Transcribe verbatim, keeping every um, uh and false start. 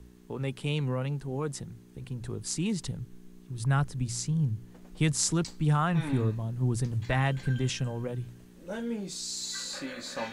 But when they came running towards him, thinking to have seized him, he was not to be seen. He had slipped behind mm. Furibon, who was in a bad condition already. Let me see something.